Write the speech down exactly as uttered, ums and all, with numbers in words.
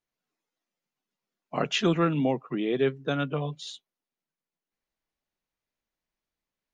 Are children more creative than adults?